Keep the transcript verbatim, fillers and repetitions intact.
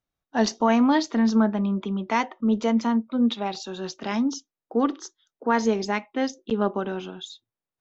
Els poemes transmeten intimitat mitjançant uns versos estranys, curts, quasi exactes i vaporosos.